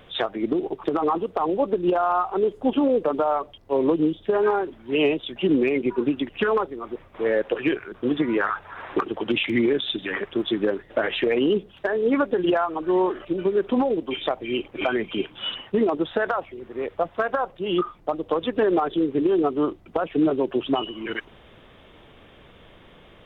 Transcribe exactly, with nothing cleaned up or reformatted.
샤비도 제가 아주 당고들이야 아니 구성 단다 로니스나 예 시키는 게 그게 지켜가 지금 예 도저 무지야 아주 그도 쉬에 시제 또 시제 쉬이 아니 이것들이야 아주 중국의 투몽도 샤비 단에기 이 아주 세다 쉬들이 다 세다지 단도 도지대 마신 그냥 아주 다 신나도 도스나도